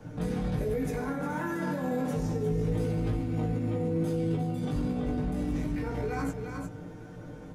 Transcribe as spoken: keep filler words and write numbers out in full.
Every time I go to sleep,